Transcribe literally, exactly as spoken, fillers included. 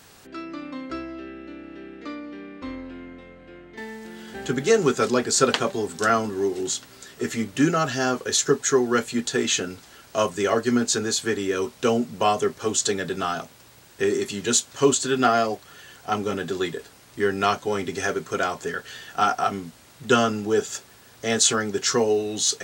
To begin with, I'd like to set a couple of ground rules. If you do not have a scriptural refutation of the arguments in this video, don't bother posting a denial. If you just post a denial, I'm going to delete it. You're not going to have it put out there. I, I'm done with answering the trolls